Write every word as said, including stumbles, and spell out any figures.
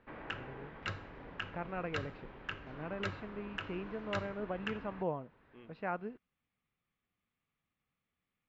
Karnataka election. Karnataka ഇലക്ഷൻ്റെ ഈ change എന്ന് പറയുന്നത് വലിയൊരു സംഭവമാണ്. പക്ഷെ അത്